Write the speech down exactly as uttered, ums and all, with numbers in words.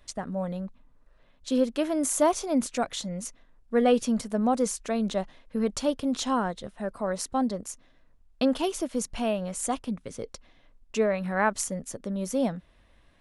that morning. She had given certain instructions relating to the modest stranger who had taken charge of her correspondence, in case of his paying a second visit during her absence at the museum.